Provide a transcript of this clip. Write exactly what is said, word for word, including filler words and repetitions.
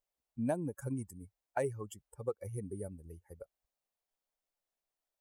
ꯅꯪꯅ ꯈꯪꯉꯤꯗꯨꯅꯤ ꯑꯩ ꯍꯧꯖꯤꯛ ꯊꯕꯛ ꯑꯍꯦꯟꯕ ꯌꯥꯝꯅ ꯂꯩ ꯍꯥꯏꯕ꯫